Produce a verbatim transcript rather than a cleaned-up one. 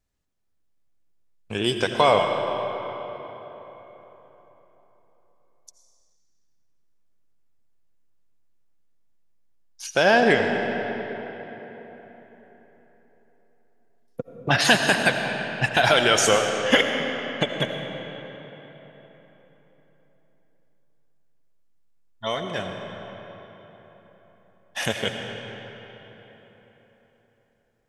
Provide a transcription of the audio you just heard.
Eita, qual? Sério? Olha só. Olha.